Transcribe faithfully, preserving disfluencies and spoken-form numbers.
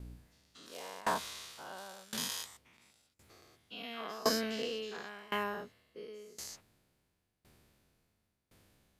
Yeah. Um. Yeah. Okay. I have this.